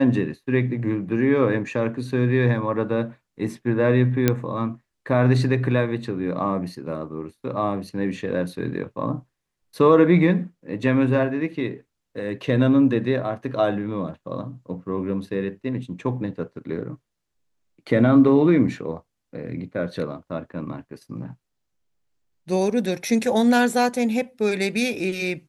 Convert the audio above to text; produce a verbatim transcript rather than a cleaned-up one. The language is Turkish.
eğlenceli. Sürekli güldürüyor. Hem şarkı söylüyor hem arada espriler yapıyor falan. Kardeşi de klavye çalıyor. Abisi daha doğrusu. Abisine bir şeyler söylüyor falan. Sonra bir gün e, Cem Özer dedi ki e, Kenan'ın dedi artık albümü var falan. O programı seyrettiğim için çok net hatırlıyorum. Kenan Doğulu'ymuş o e, gitar çalan Tarkan'ın arkasında. Doğrudur. Çünkü onlar zaten hep böyle bir e,